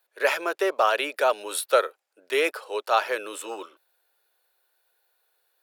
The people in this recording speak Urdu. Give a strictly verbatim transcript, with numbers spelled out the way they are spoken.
رحمتِ باری کا مضطر دیکھ ہوتا ہے نزول